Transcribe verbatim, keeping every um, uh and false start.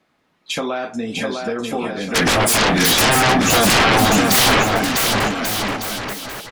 Chladni has therefore been